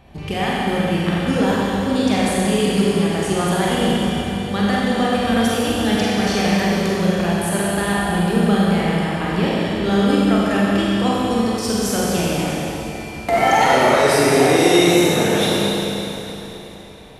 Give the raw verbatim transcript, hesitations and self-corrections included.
Nurdin Abdullah punya cara sendiri untuk mengatasi masalah ini. Mantan Bupati Maros ini mengajak masyarakat untuk berperan serta menyumbang dana kampanye melalui program kick-off untuk Sumsel Jaya.